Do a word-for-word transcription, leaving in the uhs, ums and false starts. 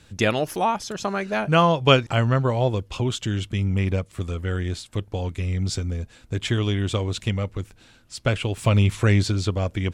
dental floss or something like that? No, but I remember all the posters being made up for the various football games, and the, the cheerleaders always came up with special funny phrases about the